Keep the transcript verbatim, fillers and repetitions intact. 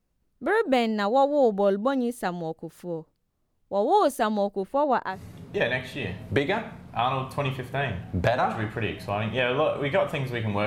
Bere bɛn na wɔwɔ bɔlbɔnyi Samuel Kufuor. Wɔwɔ Samuel Kufuor wɔ. Yeah, next year. Bigger? Arnold twenty fifteen. Better? That'll be pretty exciting. Yeah, look, we got things we can work